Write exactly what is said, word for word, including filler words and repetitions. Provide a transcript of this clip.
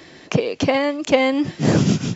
Okay, can can